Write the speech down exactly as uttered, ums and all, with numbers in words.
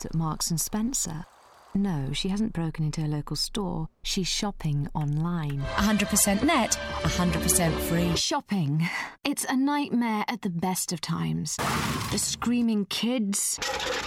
shopped at Marks and Spencer. No, she hasn't broken into a local store. She's shopping online. one hundred percent net, one hundred percent free. Shopping. It's a nightmare at the best of times. The screaming kids,